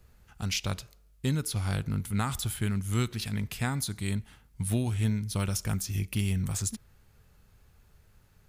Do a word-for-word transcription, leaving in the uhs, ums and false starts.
anstatt innezuhalten und nachzuführen und wirklich an den Kern zu gehen, wohin soll das Ganze hier gehen? Was ist